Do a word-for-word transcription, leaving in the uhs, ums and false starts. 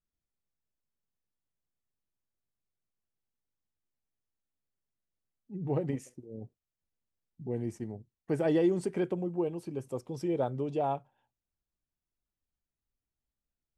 Buenísimo, buenísimo. Pues ahí hay un secreto muy bueno si le estás considerando ya.